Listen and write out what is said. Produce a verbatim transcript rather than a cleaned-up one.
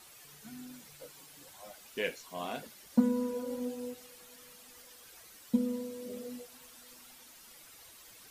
Yes, higher.